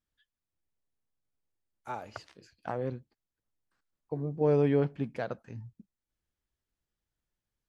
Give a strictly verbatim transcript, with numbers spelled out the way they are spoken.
Ay, pues, a ver, ¿cómo puedo yo explicarte?